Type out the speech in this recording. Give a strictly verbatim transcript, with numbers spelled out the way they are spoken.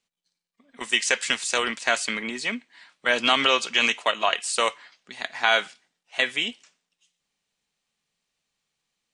with the exception of sodium, potassium, magnesium, whereas nonmetals are generally quite light. So we ha have heavy,